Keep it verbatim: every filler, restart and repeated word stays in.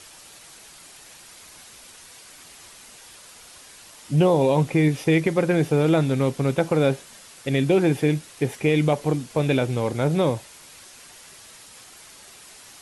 No, aunque sé de qué parte me estás hablando, no, pues no te acuerdas. En el dos es, el, es que él va por donde las nornas, ¿no?